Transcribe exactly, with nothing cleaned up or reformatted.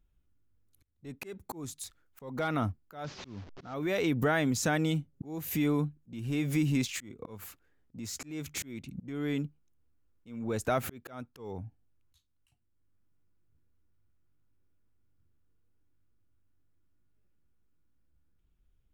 The Cape Coast for Ghana Castle na where Ibrahim Sani go feel the heavy history of the slave trade during im West African tour.